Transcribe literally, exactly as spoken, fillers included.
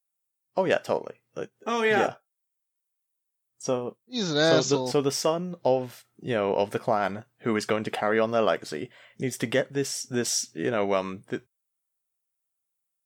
Oh yeah, totally. Like, oh yeah. yeah. So he's an so asshole. The, so the son of you know of the clan who is going to carry on their legacy needs to get this this you know um. The,